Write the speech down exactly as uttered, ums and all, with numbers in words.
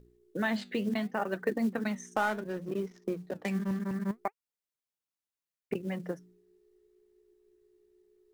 mais pigmentada, porque eu tenho também sardas e isso, e eu tenho pigmentação.